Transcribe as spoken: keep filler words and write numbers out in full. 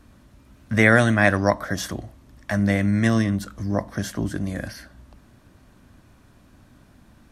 They're only made of rock crystal, and there are millions of rock crystals in the earth.